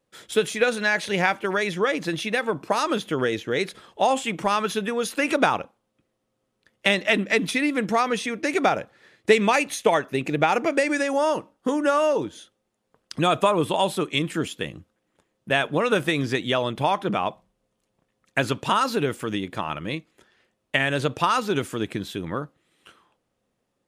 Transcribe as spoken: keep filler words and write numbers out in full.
so that she doesn't actually have to raise rates. And she never promised to raise rates. All she promised to do was think about it. And, and, and she didn't even promise she would think about it. They might start thinking about it, but maybe they won't. Who knows? No, I thought it was also interesting that one of the things that Yellen talked about as a positive for the economy and as a positive for the consumer